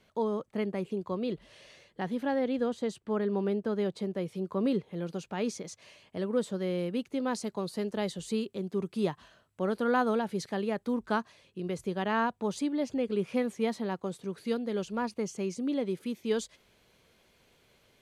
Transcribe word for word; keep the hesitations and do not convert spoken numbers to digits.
o treinta y cinco mil. La cifra de heridos es por el momento de ochenta y cinco mil en los dos países. El grueso de víctimas se concentra, eso sí, en Turquía. Por otro lado, la Fiscalía turca investigará posibles negligencias en la construcción de los más de seis mil edificios